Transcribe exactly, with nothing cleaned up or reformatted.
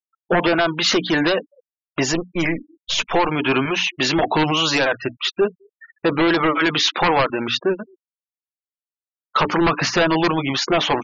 o dönem bir şekilde bizim il spor müdürümüz bizim okulumuzu ziyaret etmişti ve böyle böyle bir spor var demişti. Katılmak isteyen olur mu gibisinden sormuş.